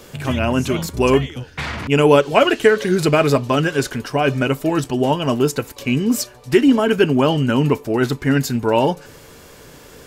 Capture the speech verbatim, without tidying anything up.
Kong Island to explode. You know what? Why would a character who's about as abundant as contrived metaphors belong on a list of kings? Diddy might have been well known before his appearance in Brawl.